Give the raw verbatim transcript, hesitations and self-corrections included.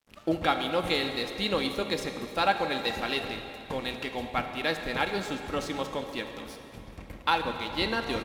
Un camino que el destino hizo que se cruzara con el de Falete, con el que compartirá escenario en sus próximos conciertos. Algo que llena de